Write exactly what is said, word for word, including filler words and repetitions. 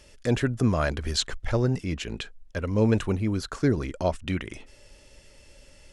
entered the mind of his Capellan agent at a moment when he was clearly off duty.